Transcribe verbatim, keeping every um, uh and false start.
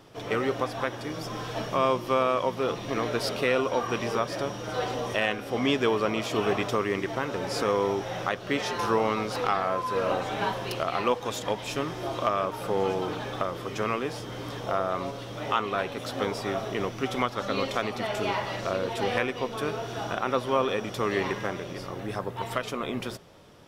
Aerial perspectives of, uh, of the, you know, the scale of the disaster, and for me there was an issue of editorial independence. So I pitched drones as a, a low-cost option uh, for uh, for journalists, um, unlike expensive, you know, pretty much like an alternative to uh, to a helicopter, uh, and as well editorial independence. You know, we have a professional interest.